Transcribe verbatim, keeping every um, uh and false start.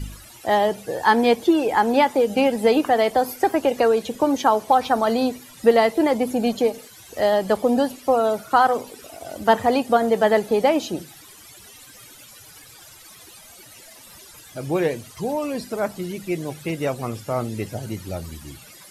امنیتي امنیت ډیر ضعیف دی. تاسو څه فکر کوئ چې کوم شاوخوا شمالي ولایتونه داسې دي چې د کندوز په ښار برخلیک باندې بدل کېدای شي؟ ګوره ټول ستراتیژیکې نقطې د افغانستان بې تهدید لاندې دي.